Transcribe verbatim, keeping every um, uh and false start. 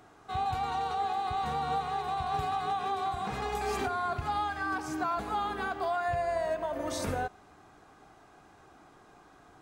Σταγόνα, σταγόνα το αίμα μου